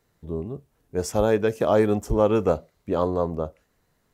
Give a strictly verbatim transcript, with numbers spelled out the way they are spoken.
olduğunu ve saraydaki ayrıntıları da bir anlamda